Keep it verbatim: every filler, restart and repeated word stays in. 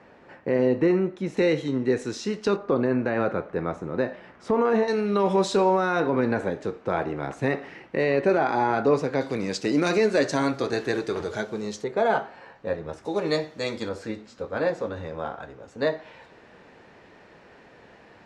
えー、電気製品ですし、ちょっと年代は経ってますので、その辺の保証はごめんなさい、ちょっとありません。えー、ただ、動作確認をして、今現在ちゃんと出てるということを確認してからやります。ここにね、電気のスイッチとかね、その辺はありますね。